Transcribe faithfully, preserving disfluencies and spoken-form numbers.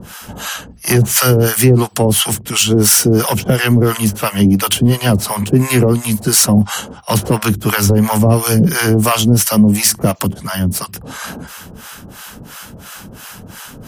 Jest e, wielu posłów, którzy z obszarem rolnictwa mieli do czynienia. Są czynni rolnicy, są osoby, które zajmowały e, ważne stanowiska, poczynając od